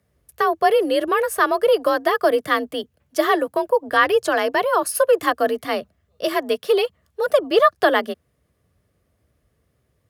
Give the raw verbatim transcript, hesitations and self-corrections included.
ତା ଉପରେ ନିର୍ମାଣ ସାମଗ୍ରୀ ଗଦା କରିଥାନ୍ତି, ଯାହା ଲୋକଙ୍କୁ ଗାଡ଼ି ଚଳାଇବାରେ ଅସୁବିଧା କରିଥାଏ। ଏହା ଦେଖିଲେ ମୋତେ ବିରକ୍ତ ଲାଗେ।